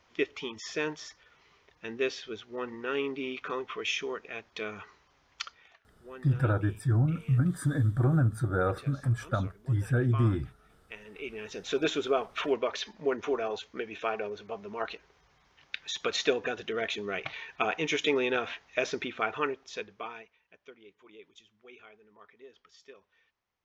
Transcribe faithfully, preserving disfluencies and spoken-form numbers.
fifteen cents, and this was one ninety, calling for a short at uh, Die Tradition, Münzen in Brunnen zu werfen, entstammt dieser Idee. So this was about four bucks, more than four dollars, maybe five dollars above the market, but still got the direction right. Uh, interestingly enough, S and P five hundred said to buy at thirty-eight forty-eight, which is way higher than the market is, but still